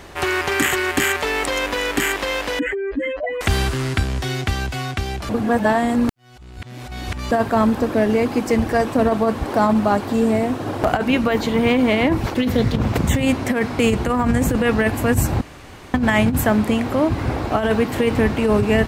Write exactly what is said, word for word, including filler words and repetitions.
बदान का काम तो कर लिया, किचन का थोड़ा बहुत काम बाकी है। तो अभी बज रहे हैं थ्री थर्टी थ्री थर्टी तो हमने सुबह ब्रेकफास्ट नाइन समथिंग को और अभी थ्री थर्टी हो गया।